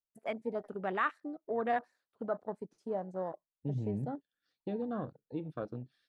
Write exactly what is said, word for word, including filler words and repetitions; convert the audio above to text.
entweder drüber lachen oder drüber profitieren, so, verstehst Mhm. du? Ja, genau, ebenfalls. Und